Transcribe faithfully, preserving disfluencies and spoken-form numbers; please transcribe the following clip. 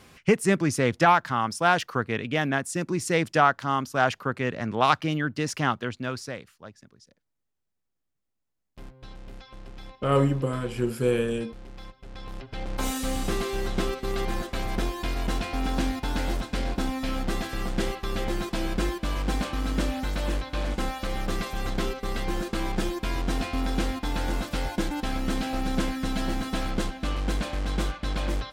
Hit SimpliSafe.com slash crooked. Again, that's SimpliSafe.com slash crooked and lock in your discount. There's no safe like SimpliSafe. Ah oui, bah, je vais...